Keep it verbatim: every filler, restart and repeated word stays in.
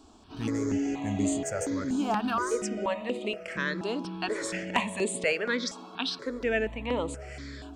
and be successful. Yeah, no, it's wonderfully candid as, as a statement. I just I just couldn't do anything else.